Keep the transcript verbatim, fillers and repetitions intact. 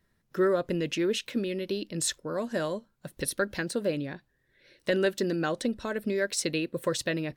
grew up in the Jewish community in Squirrel Hill of Pittsburgh, Pennsylvania, then lived in the melting pot of New York City before spending a